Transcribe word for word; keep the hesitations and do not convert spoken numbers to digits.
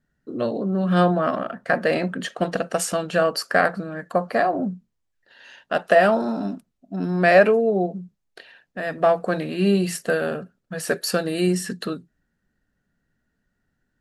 no, no ramo acadêmico de contratação de altos cargos, não é qualquer um. Até um, um mero é, balconista, recepcionista, e tudo.